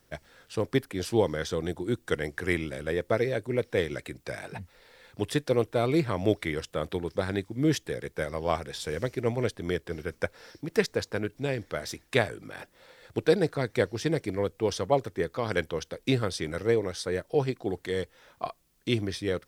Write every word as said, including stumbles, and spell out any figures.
Se on pitkin Suomea, se on niin kuin ykkönen grilleillä ja pärjää kyllä teilläkin täällä. Mm. Mutta sitten on tämä lihamuki, josta on tullut vähän niin kuin mysteeri täällä Lahdessa. Ja mäkin olen monesti miettinyt, että miten tästä nyt näin pääsi käymään. Mutta ennen kaikkea, kun sinäkin olet tuossa valtatie kaksitoista ihan siinä reunassa ja ohi kulkee a- ihmisiä,